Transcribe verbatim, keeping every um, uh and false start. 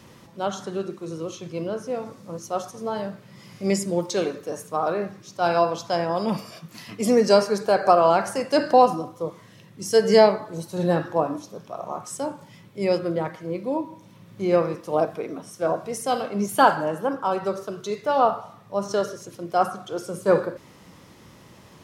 Naši ljudi koji su završili gimnaziju, oni svašta znaju. I mi smo učili te stvari, šta je ovo, šta je ono, između ostalog šta je paralaksa i to je poznato. I sad ja, u stvari, nemam pojma šta je paralaksa i uzmem ja knjigu i ovdje to lepo ima sve opisano i ni sad ne znam, ali dok sam čitala, osjećala sam se fantastično, sam sve ukapila.